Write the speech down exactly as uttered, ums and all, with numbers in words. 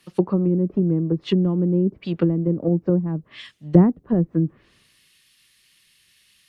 for community members to nominate people and then also have that person